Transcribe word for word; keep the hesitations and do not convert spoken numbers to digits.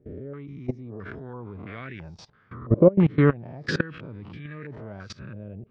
very easy rapport with the audience. We're going to hear an excerpt of a keynote address and an